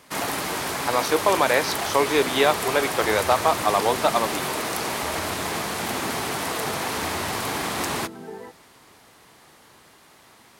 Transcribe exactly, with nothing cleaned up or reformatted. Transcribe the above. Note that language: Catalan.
En el seu palmarès sols hi havia una victòria d'etapa a la Volta a Badia.